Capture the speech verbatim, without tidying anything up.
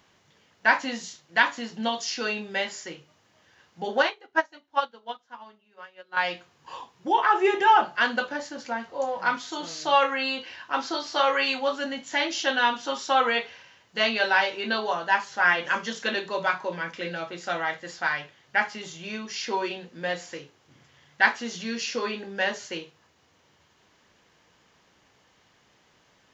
That is that is not showing mercy. But when the person poured the water on you and you're like, what have you done? And the person's like, oh, I'm, I'm so sorry. sorry. I'm so sorry. It wasn't intentional. I'm so sorry. Then you're like, you know what? That's fine. I'm just going to go back home and clean up. It's all right. It's fine. That is you showing mercy. That is you showing mercy.